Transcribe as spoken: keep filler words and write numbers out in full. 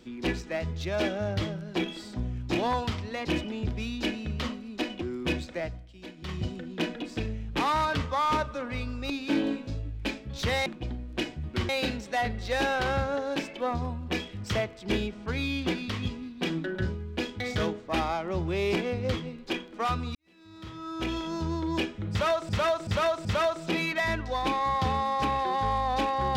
Dreams that just won't let me be, blues that keeps on bothering me, chains that just won't set me free, so far away from you, so, so, so, so sweet and warm.